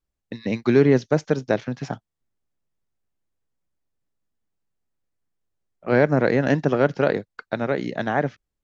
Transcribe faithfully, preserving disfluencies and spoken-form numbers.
ان انجلوريوس باسترز ده ألفين وتسعة. غيرنا رأينا، انت اللي غيرت رأيك. انا رأيي، انا عارف.